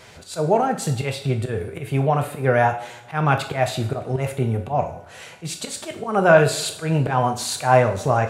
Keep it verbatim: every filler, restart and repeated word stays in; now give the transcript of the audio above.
So what I'd suggest you do if you want to figure out how much gas you've got left in your bottle is just get one of those spring balance scales like